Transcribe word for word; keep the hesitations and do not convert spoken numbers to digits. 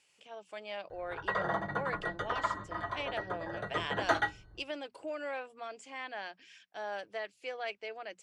California or even Oregon, Washington, Idaho, Nevada, even the corner of Montana, uh, that feel like they wanna